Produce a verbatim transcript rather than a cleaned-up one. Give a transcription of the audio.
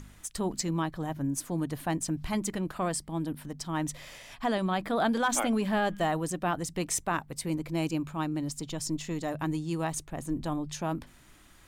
Let's talk to Michael Evans, former Defence and Pentagon correspondent for The Times. Hello, Michael. And the last Hi. thing we heard there was about this big spat between the Canadian Prime Minister Justin Trudeau and the U S President Donald Trump.